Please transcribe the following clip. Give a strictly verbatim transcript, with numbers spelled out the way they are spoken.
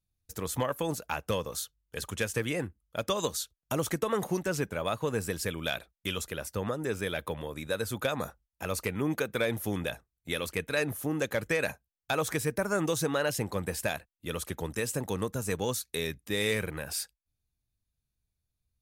nuestros smartphones a todos. ¿Escuchaste bien? A todos. A los que toman juntas de trabajo desde el celular y los que las toman desde la comodidad de su cama. A los que nunca traen funda y a los que traen funda cartera. A los que se tardan dos semanas en contestar y a los que contestan con notas de voz eternas.